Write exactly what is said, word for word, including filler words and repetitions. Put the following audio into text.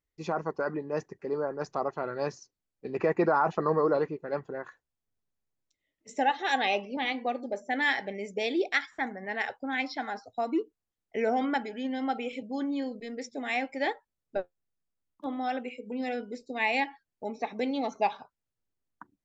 انتيش عارفه تقابلي الناس، تتكلمي عن الناس، تعرفي على ناس، لان كده كده عارفه ان هم يقولوا عليكي كلام في الاخر. الصراحة أنا هيجي معاك برضو، بس أنا بالنسبة لي أحسن من إن أنا أكون عايشة مع صحابي اللي هم بيقولوا لي إن هم بيحبوني وبينبسطوا معايا وكده، هم ولا بيحبوني ولا بينبسطوا معايا ومصاحبيني مصلحة.